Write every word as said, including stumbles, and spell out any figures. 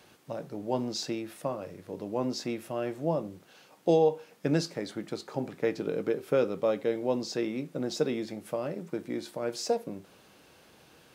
like the one C five or the one C five one. Or in this case, we've just complicated it a bit further by going one C, and instead of using five, we've used five seven.